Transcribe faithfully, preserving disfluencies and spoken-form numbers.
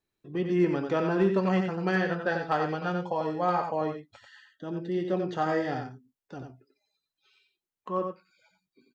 ไม่ดีเหมือนกันนะที่ต้องให้ทั้งแม่ทั้งแตงไทยมานั่งคอยว่าคอยจำที่จำชัยอ่ะแต่ก็